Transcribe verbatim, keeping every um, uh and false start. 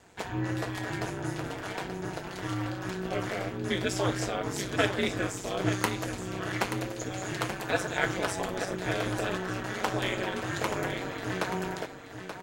Okay. Dude, this song sucks. Dude, I hate this song. I hate this song. That's an actual song sometimes, like, playing it totally.